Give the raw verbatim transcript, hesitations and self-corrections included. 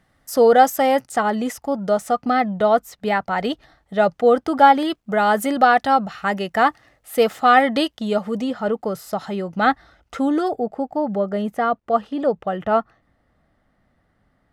सोह्र सय चालिसको दशकमा डच व्यापारी र पोर्तुगाली ब्राजिलबाट भागेका सेफार्डिक यहुदीहरूको सहयोगमा ठुलो उखुको बगैँचा पहिलोपल्ट